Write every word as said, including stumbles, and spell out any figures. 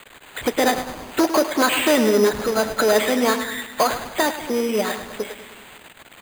To teraz stukot maszyny nasuwa skojarzenia ostatniej jazdy.